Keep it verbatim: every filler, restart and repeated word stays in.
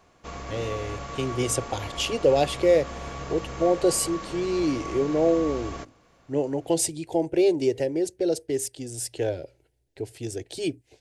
é, quem vence a partida, eu acho que é outro ponto assim que eu não, não, não consegui compreender, até mesmo pelas pesquisas que, a- que eu fiz aqui.